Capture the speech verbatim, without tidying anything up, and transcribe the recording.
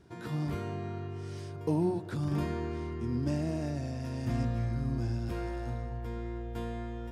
Come, oh come, Emmanuel.